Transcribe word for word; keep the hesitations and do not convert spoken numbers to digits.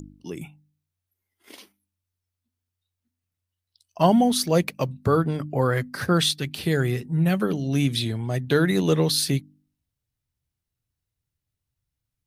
Almost like a burden or a curse to carry, it never leaves you. My dirty little secret.